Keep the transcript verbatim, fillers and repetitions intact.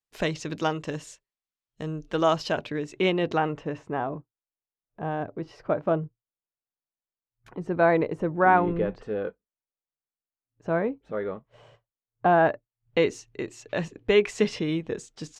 fate of Atlantis. And the last chapter is in Atlantis now, uh, which is quite fun. It's a very, it's a round... You get to... Sorry? Sorry, go on. Uh, it's, it's a big city that's just